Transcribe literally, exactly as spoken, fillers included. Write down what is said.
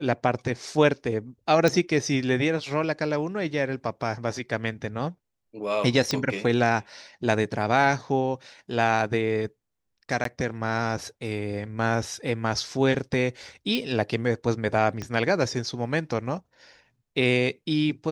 la parte fuerte. Ahora sí que si le dieras rol a cada uno, ella era el papá, básicamente, ¿no? Wow, Ella siempre ok. fue la, la de trabajo, la de carácter más, eh, más, eh, más fuerte y la que me, pues, me daba mis nalgadas en su momento, ¿no? Eh, y